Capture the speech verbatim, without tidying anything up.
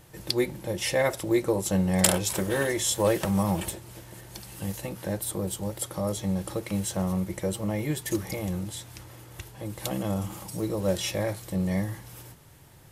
the shaft wiggles in there just a very slight amount. And I think that's what's, what's causing the clicking sound, because when I use two hands, I can kind of wiggle that shaft in there.